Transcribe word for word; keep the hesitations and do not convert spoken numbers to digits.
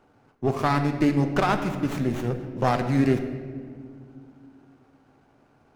We gaan niet democratisch beslissen waar de jurist